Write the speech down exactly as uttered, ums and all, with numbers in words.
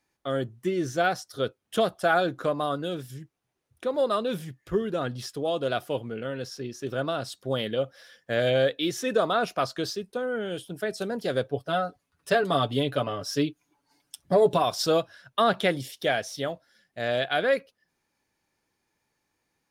un désastre total comme on a vu, comme on en a vu peu dans l'histoire de la Formule un. Là, c'est, c'est vraiment à ce point-là. Euh, et c'est dommage parce que c'est, un, c'est une fin de semaine qui avait pourtant tellement bien commencé. On part ça en qualification euh, avec